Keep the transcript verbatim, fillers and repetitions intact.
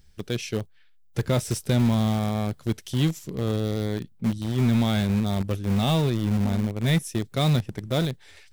про те, що така система квитків, її немає на Берлінале, її немає на Венеції, в Каннах і так далі.